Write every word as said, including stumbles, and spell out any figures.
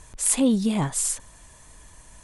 Say yes.